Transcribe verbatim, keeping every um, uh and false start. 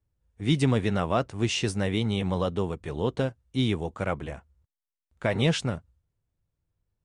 видимо, виноват в исчезновении молодого пилота и его корабля. Конечно,